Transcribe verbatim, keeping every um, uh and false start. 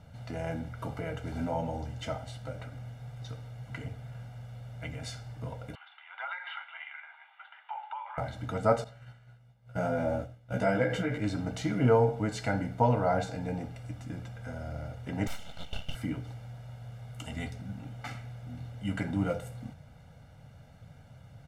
than compared with a normally charged battery. So, okay, I guess, well, it must be a dielectric layer, it must be polarized, because that uh, a dielectric is a material which can be polarized and then it, it, it uh, emits field. And it, you can do that